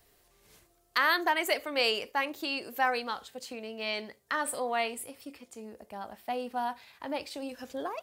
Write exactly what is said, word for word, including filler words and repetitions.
And that is it from me. Thank you very much for tuning in. As always, if you could do a girl a favour and make sure you have liked